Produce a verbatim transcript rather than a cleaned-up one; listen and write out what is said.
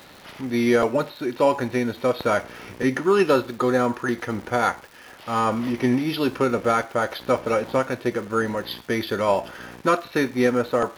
the uh, once it's all contained in the stuff sack, it really does go down pretty compact. Um, you can easily put it in a backpack, stuff it out. It's not going to take up very much space at all. Not to say that the M S R